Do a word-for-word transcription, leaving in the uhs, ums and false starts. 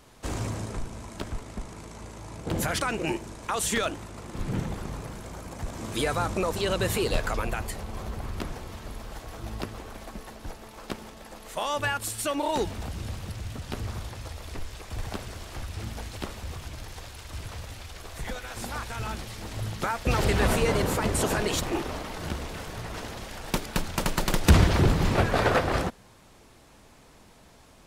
Verstanden. Ausführen. Wir warten auf Ihre Befehle, Kommandant. Vorwärts zum Ruhm! Für das Vaterland! Warten auf den Befehl, den Feind zu vernichten.